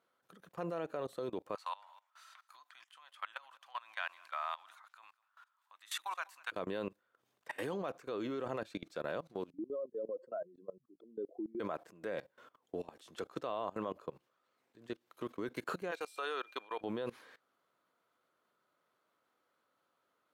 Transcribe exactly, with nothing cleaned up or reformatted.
그렇게 판단할 가능성이 높아서 그것도 일종의 전략으로 통하는 게 아닌가. 우리 가끔 어디 시골 같은 데 가면 대형 마트가 의외로 하나씩 있잖아요. 뭐 유명한 대형 마트는 아니지만 그 동네 고유의 마트인데 와 진짜 크다 할 만큼. 이제 그렇게 왜 이렇게 크게 하셨어요? 이렇게 물어보면